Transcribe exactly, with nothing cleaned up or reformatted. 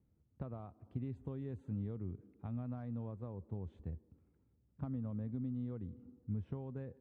ただキリストイエスによる贖いの技を通して、神の恵みにより無償で